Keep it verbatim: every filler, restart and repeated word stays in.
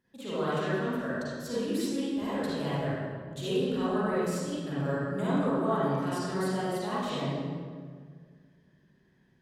Visualize your comfort so you sleep better together. J D Power ranks Sleep Number number one in customer satisfaction.